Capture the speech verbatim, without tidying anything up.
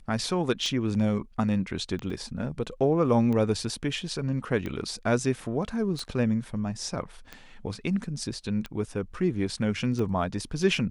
I saw that she was no uninterested listener, but all along rather suspicious and incredulous, as if what I was claiming for myself was inconsistent with her previous notions of my disposition.